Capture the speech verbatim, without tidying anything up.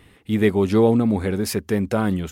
y degolló a una mujer de setenta años,